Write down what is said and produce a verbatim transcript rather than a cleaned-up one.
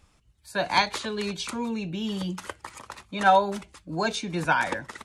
to actually truly be, you know, what you desire.